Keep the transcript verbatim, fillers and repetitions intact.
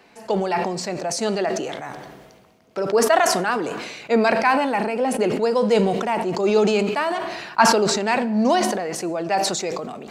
como la concentración de la tierra. Propuesta razonable, enmarcada en las reglas del juego democrático y orientada a solucionar nuestra desigualdad socioeconómica.